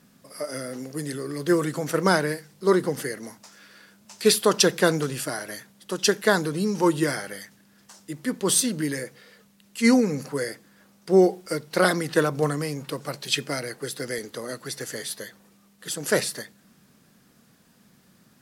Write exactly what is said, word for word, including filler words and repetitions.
eh, quindi lo, lo devo riconfermare? Lo riconfermo. Che sto cercando di fare? Sto cercando di invogliare il più possibile chiunque può eh, tramite l'abbonamento partecipare a questo evento e a queste feste, che sono feste.